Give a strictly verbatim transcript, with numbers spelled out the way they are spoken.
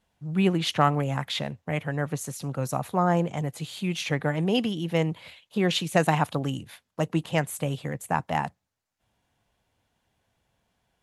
really strong reaction, right? Her nervous system goes offline and it's a huge trigger. And maybe even he or she says, I have to leave. Like, we can't stay here. It's that bad.